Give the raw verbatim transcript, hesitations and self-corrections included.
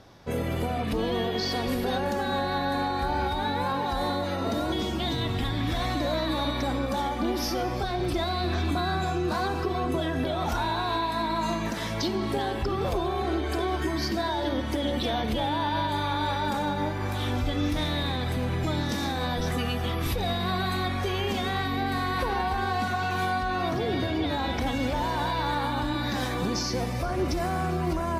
Tak bersandar, dengarkan lagu sepanjang malam aku berdoa, cintaku untukmu selalu terjaga. Sepanjang malam